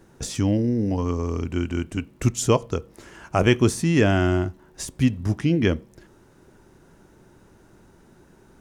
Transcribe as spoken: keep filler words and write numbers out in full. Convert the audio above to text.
euh, de, de, de toutes sortes, avec aussi un speed booking.